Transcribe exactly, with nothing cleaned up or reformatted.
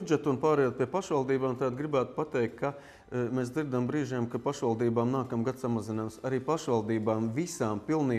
budžetu un pārējot pie pašvaldībām, tad gribētu pateikt, ka mēs dzirdam brīžiem, ka pašvaldībām nākamgad samazinās. Arī pašvaldībām visām pilnībā